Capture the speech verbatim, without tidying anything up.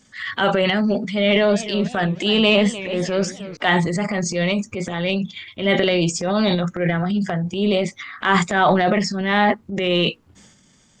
apenas mu- géneros infantiles, esos, can- esas canciones que salen en la televisión, en los programas infantiles, hasta una persona de